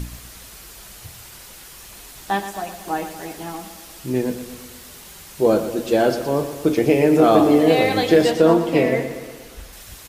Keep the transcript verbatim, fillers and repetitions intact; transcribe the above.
That's like life right now. Yeah. What, the jazz club? Put your hands up oh. in the air, like, like just, just don't care. care.